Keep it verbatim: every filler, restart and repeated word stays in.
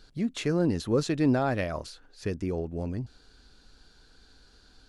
"You chillin' as wuzzard 'n night owls," said the old woman.